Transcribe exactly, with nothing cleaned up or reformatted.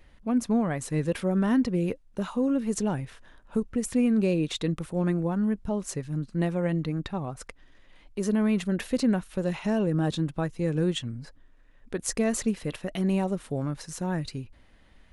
Once more I say that for a man to be, the whole of his life, hopelessly engaged in performing one repulsive and never-ending task, is an arrangement fit enough for the hell imagined by theologians, but scarcely fit for any other form of society.